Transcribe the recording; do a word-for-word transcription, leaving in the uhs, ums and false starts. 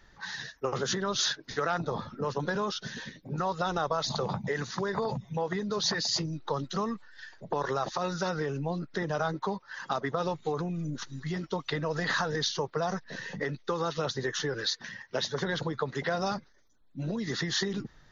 Los vecinos llorando, los bomberos no dan abasto, el fuego moviéndose sin control por la falda del Monte Naranco, avivado por un viento que no deja de soplar en todas las direcciones. La situación es muy complicada, muy difícil.